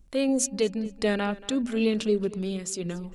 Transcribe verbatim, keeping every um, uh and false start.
Things didn't turn out too brilliantly with me, as you know.